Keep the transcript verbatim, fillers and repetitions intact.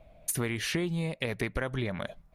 решения этой проблемы.